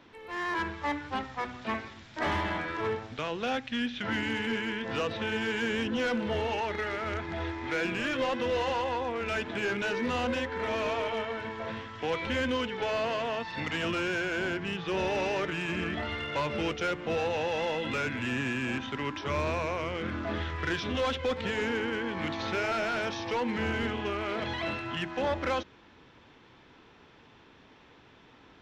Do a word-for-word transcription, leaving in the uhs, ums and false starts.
Далекий світ за синє море, веліла доля йти в незнаний край. Покинуть вас мрійливі зорі, пахуче поле, ліс, ручай. Прийшлось покинуть все, що миле, і попросту